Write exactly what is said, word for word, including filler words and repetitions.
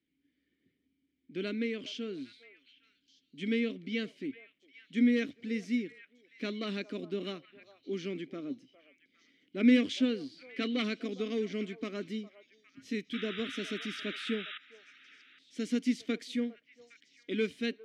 de la meilleure chose, du meilleur bienfait, du meilleur plaisir qu'Allah accordera aux gens du paradis. La meilleure chose qu'Allah accordera aux gens du paradis, c'est tout d'abord sa satisfaction. Sa satisfaction et le fait